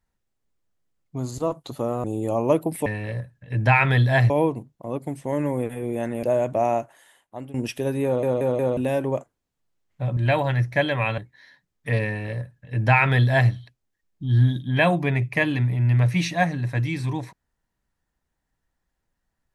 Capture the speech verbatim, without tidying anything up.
بالظبط. ف يعني الله يكون في آه، دعم الاهل. عونه، الله يكون في عونه. يعني ده يبقى عنده المشكلة دي، لا له بقى. طب لو هنتكلم على آه، دعم الاهل، ل- لو بنتكلم ان مفيش اهل فدي ظروف